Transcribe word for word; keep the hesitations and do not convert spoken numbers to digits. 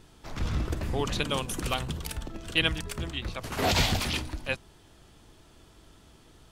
Rot hinter uns lang. Hier, nimm die, nimm die, ich hab.